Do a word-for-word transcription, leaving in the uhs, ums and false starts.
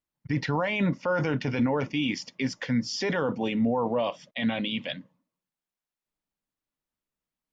The terrain further to the northeast is considerably more rough and uneven.